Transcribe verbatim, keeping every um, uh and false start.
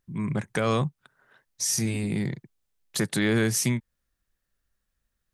mercado si, si estuviese sin